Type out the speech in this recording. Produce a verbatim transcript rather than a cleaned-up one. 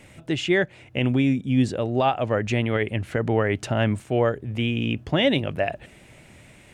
this year, and we use a lot of our January and February time for the planning of that.